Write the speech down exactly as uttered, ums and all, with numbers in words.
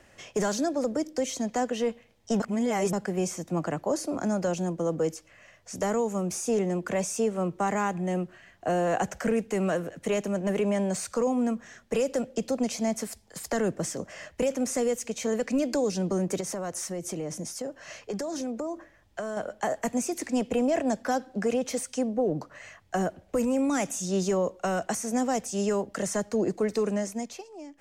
И должно было быть точно так же и как весь этот макрокосм. Оно должно было быть здоровым, сильным, красивым, парадным, э, открытым, при этом одновременно скромным. При этом, и тут начинается второй посыл, при этом советский человек не должен был интересоваться своей телесностью и должен был э, относиться к ней примерно как греческий бог, э, понимать ее, э, осознавать ее красоту и культурное значение.